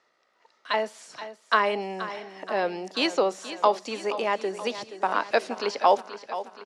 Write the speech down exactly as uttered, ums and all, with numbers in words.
Als ein ähm, Jesus auf diese Erde sichtbar öffentlich auf,